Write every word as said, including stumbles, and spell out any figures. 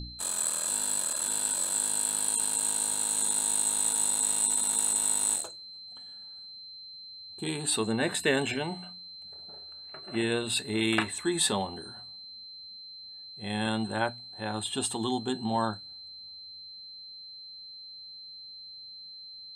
Okay, so the next engine is a three-cylinder, and that has just a little bit more